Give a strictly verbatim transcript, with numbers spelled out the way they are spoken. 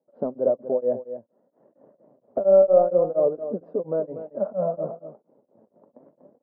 summed it up for you? Uh, I don't know. There's so many. Uh,